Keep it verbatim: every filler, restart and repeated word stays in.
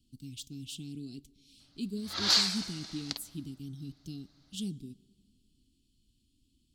lakást vásárolt. Igaz, őt a hitelpiac hidegen hagyta, zsebből